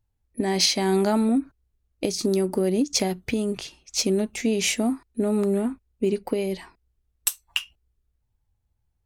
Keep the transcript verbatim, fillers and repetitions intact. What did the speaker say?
nashangamu ekinyogori kya pinki kiine otwisho n'omunwa birikwera.